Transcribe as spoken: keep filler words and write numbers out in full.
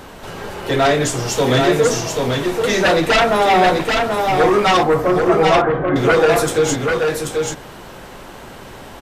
και να είναι στο σωστό μέγεθος και ιδανικά να μπορούν να αποφέρουν μικρότερα έτσι ώστε